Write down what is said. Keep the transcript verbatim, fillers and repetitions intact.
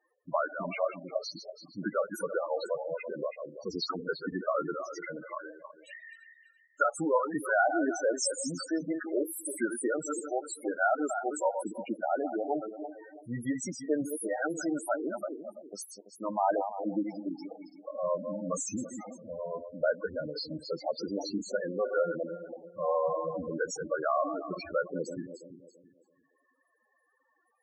weiter am Schalten lassen. Das ist ein begleiteter Herausforderung. Das ist komplett digital, das ist keine Frage. Dazu auch die Frage gesetzt, wie sind die Codes für Fernsehspots, für Radiospots, auch für digitale Werbung? Wie wird sich denn Fernsehen verändern? Das ist das normale Anliegen. Man sieht weiterhin, dass das hat sich nicht verändert in den letzten paar Jahren. Ich weiß nicht,